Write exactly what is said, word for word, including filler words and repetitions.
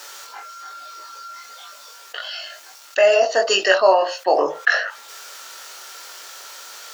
Beth ydy dy hoff bwnc?